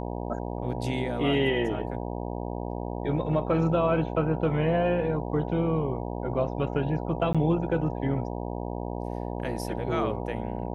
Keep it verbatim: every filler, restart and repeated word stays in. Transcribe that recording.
O dia lá, saca? E uma, uma coisa da hora de fazer também é eu curto. Eu gosto bastante de escutar a música dos filmes. É, isso é legal. Tem,